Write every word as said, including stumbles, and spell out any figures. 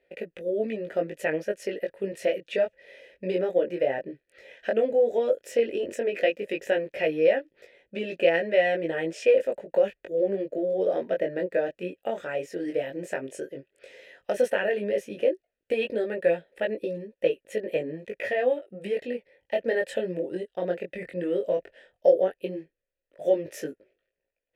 jeg kan bruge mine kompetencer til at kunne tage et job med mig rundt i verden. Har nogle gode råd til en, som ikke rigtig fik sig en karriere, ville gerne være min egen chef og kunne godt bruge nogle gode råd om, hvordan man gør det og rejse ud i verden samtidig. Og så starter jeg lige med at sige igen, det er ikke noget, man gør fra den ene dag til den anden. Det kræver virkelig, at man er tålmodig, og man kan bygge noget op over en rumtid.